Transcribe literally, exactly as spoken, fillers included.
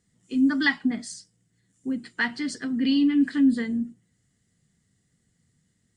in the blackness, with patches of green and crimson